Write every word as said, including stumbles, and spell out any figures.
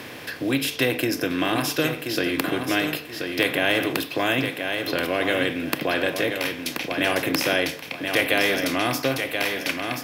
which deck is the master, so you could make deck A if it was playing. So if I go ahead and play that deck, now I can say deck A is the master.